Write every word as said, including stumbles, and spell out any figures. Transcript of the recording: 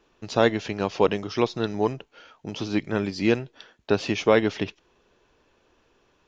Zeigefinger vor den geschlossenen Mund, um zu signalisieren, dass hier Schweigepflicht